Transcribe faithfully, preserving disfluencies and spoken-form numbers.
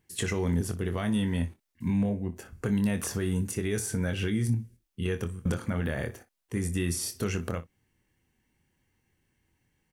с тяжелыми заболеваниями могут поменять свои интересы на жизнь, и это вдохновляет. Ты здесь тоже про